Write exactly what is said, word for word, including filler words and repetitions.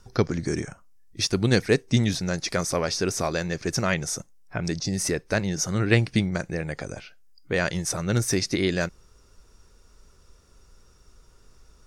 kabul görüyor. İşte bu nefret din yüzünden çıkan savaşları sağlayan nefretin aynısı. Hem de cinsiyetten insanın renk pigmentlerine kadar veya insanların seçtiği eylem